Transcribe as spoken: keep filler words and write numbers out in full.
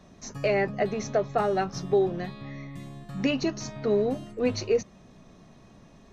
and a distal phalanx bone. Digits two, which is